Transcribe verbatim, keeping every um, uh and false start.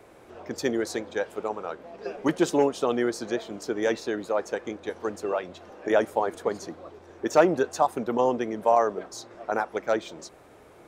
Continuous inkjet for Domino. We've just launched our newest addition to the A-Series iTech inkjet printer range, the A five twenty. It's aimed at tough and demanding environments and applications.